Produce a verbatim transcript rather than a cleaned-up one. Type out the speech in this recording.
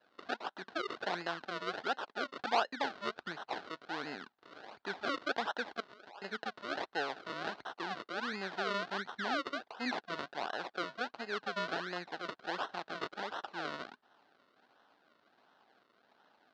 Dann dann von dir wird aber überhaupt nicht aufgefallen. Die Fenster der Stiftung Vegetationsbau vernetzt im Bodenmuseum rund neunzig Kunstwerke aus der hochkarätigen Sammlung ihres Großvaters Holztürmen.